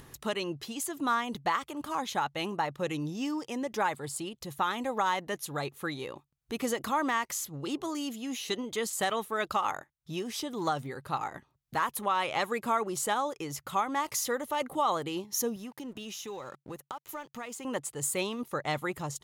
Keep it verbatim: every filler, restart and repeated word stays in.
Putting peace of mind back in car shopping by putting you in the driver's seat to find a ride that's right for you. Because at CarMax, we believe you shouldn't just settle for a car. You should love your car. That's why every car we sell is CarMax certified quality, so you can be sure with upfront pricing that's the same for every customer.